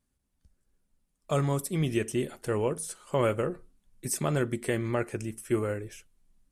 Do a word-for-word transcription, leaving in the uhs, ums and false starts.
Almost immediately afterwards, however, its manner became markedly feverish.